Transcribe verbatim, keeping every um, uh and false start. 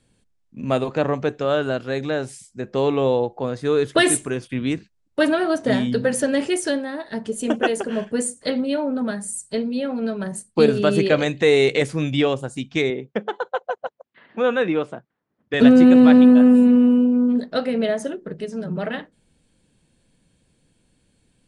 Madoka rompe todas las reglas de todo lo conocido, escrito y Pues, por escribir. pues no me gusta. Tu Y personaje suena a que siempre es como, pues el mío uno más, el mío uno más. pues Y básicamente es un dios, así que, bueno, una diosa de las chicas mágicas. mm, ok, mira, solo porque es una morra,